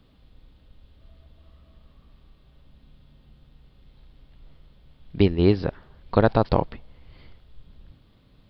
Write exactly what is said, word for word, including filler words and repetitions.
Beleza, agora tá top.